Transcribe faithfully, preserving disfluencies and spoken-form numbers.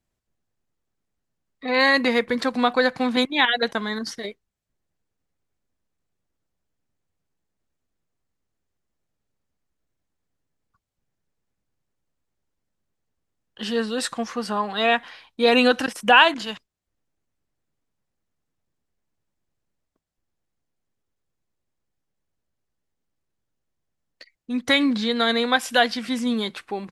É, de repente alguma coisa conveniada também, não sei. Jesus, confusão. É, e era em outra cidade? Entendi, não é nenhuma cidade vizinha, tipo.